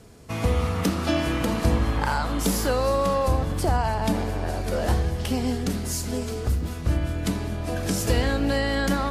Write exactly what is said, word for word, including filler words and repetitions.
I'm so tired, but I can't sleep. Standing